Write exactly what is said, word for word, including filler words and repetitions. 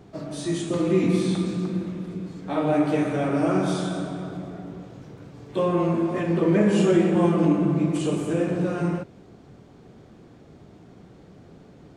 συστολής, αλλά και χαράς, των εν το μέσο ημών υψοθέτα